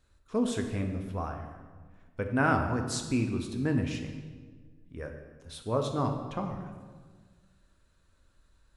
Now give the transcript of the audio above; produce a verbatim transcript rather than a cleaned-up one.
Closer came the flyer, but now its speed was diminishing. Yet this was not Tarth.